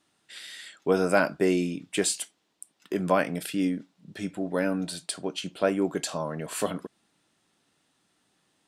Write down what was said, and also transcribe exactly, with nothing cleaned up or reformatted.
Whether that be just inviting a few people round to watch you play your guitar in your front room,